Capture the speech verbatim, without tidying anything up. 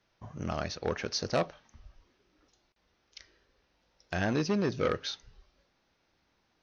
Nice orchard setup. And it indeed works.